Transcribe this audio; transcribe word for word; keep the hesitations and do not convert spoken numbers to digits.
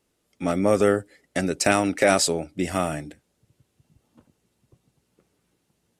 My mother and the town castle behind.